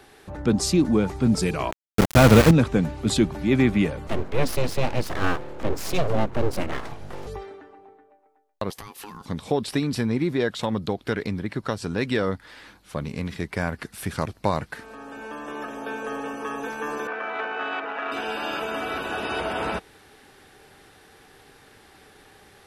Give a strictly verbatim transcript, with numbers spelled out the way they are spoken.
punt co punt za. Vir verdere inligting besoek w w w punt b c c s a punt co punt za. Van godsdienst in hierdie week saam met dokter Enrico Casaleggio van die N G Kerk Figart Park.